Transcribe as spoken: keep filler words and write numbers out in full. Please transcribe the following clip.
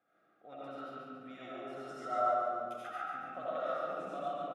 Und wir uns sozusagen von euch machen